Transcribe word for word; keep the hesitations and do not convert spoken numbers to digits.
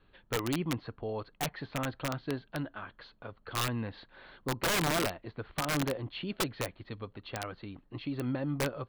Bereavement support, exercise classes and acts of kindness. Well, Gail Miller is the founder and chief executive of the charity, and she's a member of